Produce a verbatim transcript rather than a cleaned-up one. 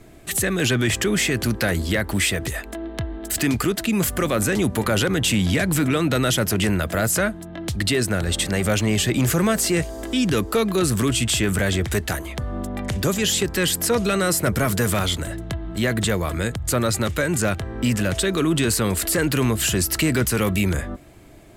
Chcemy, żebyś czuł się tutaj jak u siebie. W tym krótkim wprowadzeniu pokażemy Ci, jak wygląda nasza codzienna praca, gdzie znaleźć najważniejsze informacje i do kogo zwrócić się w razie pytań. Dowiesz się też, co dla nas naprawdę ważne, jak działamy, co nas napędza i dlaczego ludzie są w centrum wszystkiego, co robimy.